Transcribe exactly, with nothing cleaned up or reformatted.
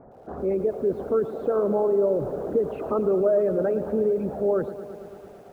and get this first ceremonial pitch underway in the nineteen eighty-four